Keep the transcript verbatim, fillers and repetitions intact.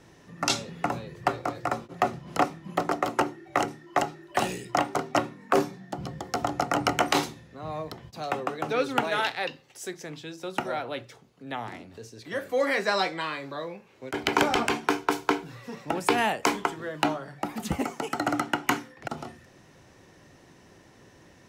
No, Tyler, we're gonna. Those were white. Not at six inches. Those were at like nine. This is. Your correct. Forehead's at like nine, bro. What? What was that? Gucci Red bar.